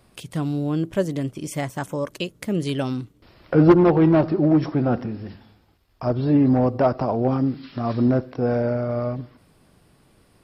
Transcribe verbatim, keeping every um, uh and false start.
كتمون بريزيدنت إساياس أفورقي كمزيلهم إذن خويناتي أوج خويناتي زي أبزي مودع تأوان نابنت